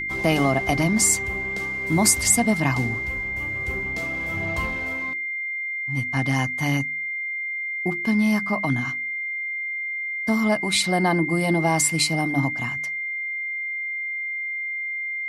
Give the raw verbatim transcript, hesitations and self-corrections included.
Taylor Adams, Most sebevrahů. Vypadáte úplně jako ona. Tohle už Lena Nguyenová slyšela mnohokrát.